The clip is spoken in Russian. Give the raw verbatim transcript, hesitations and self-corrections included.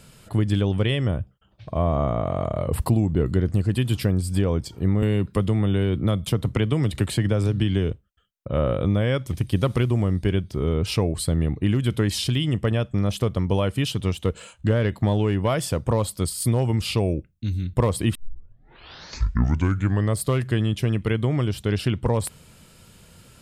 выделил время а, в клубе, говорит, не хотите что-нибудь сделать? И мы подумали, надо что-то придумать, как всегда забили а, на это, такие, да, придумаем перед а, шоу самим. И люди, то есть, шли, непонятно на что там была афиша, то, что Гарик, Малой и Вася просто с новым шоу. Угу. Просто. И... и в итоге мы настолько ничего не придумали, что решили просто...